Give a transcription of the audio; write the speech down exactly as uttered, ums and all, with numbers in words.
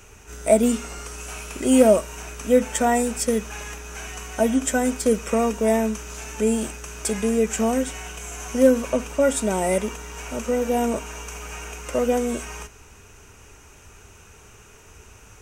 Eddie, Leo, you're trying to, are you trying to program me to do your chores? Leo, of course not, Eddie. I'll program, programming.